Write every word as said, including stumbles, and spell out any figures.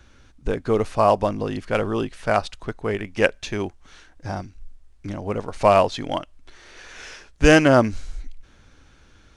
the go to file bundle, you've got a really fast, quick way to get to um, you know, whatever files you want. Then um,